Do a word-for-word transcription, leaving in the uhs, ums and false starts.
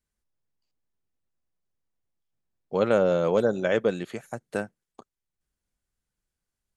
ولا ولا اللعيبه اللي فيه حتى.